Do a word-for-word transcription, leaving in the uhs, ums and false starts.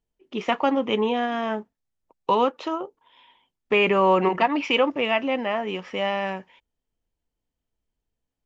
quizás cuando tenía ocho, pero nunca me hicieron pegarle a nadie, o sea,